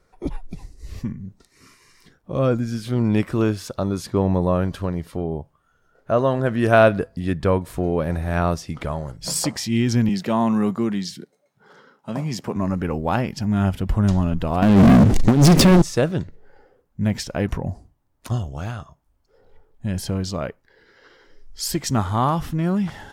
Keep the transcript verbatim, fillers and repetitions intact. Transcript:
Oh, this is from Nicholas underscore Malone twenty-four. How long have you had your dog for, and how's he going? Six years, and he's going real good. He's, I think he's putting on a bit of weight. I'm gonna have to put him on a diet. When's he turn seven? Next April. Oh wow. Yeah, so he's like six and a half nearly.